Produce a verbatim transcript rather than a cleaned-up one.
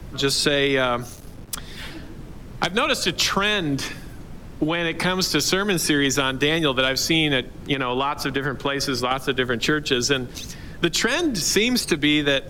Just say, uh, I've noticed a trend when it comes to sermon series on Daniel that I've seen at, you know, lots of different places, lots of different churches. And the trend seems to be that